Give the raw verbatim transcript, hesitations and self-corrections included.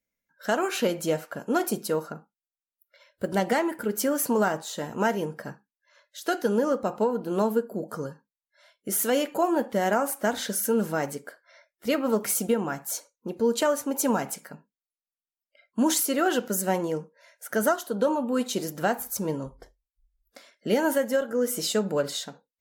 Хорошая девка, но тетеха. Под ногами крутилась младшая, Маринка. Что-то ныла по поводу новой куклы. Из своей комнаты орал старший сын Вадик. Требовал к себе мать. Не получалась математика. Муж Сережи позвонил. Сказал, что дома будет через двадцать минут. Лена задергалась еще больше.